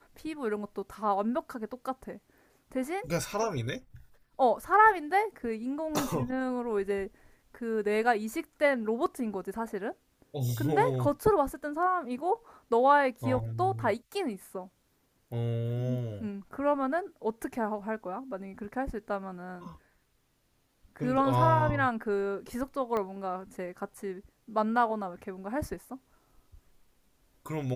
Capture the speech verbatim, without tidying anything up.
피부 이런 것도 다 완벽하게 똑같아. 대신 그냥 사람이네? 어 사람인데 그 인공지능으로 이제 그 뇌가 이식된 로봇인 거지 사실은. 근데 겉으로 봤을 땐 사람이고 너와의 기억도 어... 다 있기는 있어. 어... 음, 그러면은 어떻게 할 거야? 만약에 그렇게 할 수 있다면은 그런 근데, 사람이랑 아... 그 기속적으로 뭔가 이제 같이 만나거나 이렇게 뭔가 할 수 있어? 그럼